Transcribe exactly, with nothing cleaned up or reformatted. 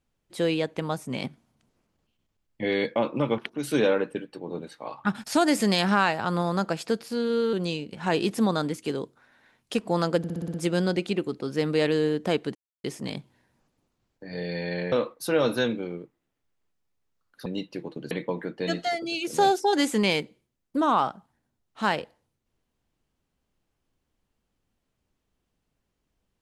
ちょいやってますね。えー、あ、なんか複数やられてるってことですか？あ、そうですね。はい。あの、なんか一つに、はい、いつもなんですけど、結構なんか自分のできることを全部やるタイプですね。えー、あそれは全部、そのにっていうことです。アメリカを拠点にってことです絶対に、よね。そうそうですね。まあ、はい。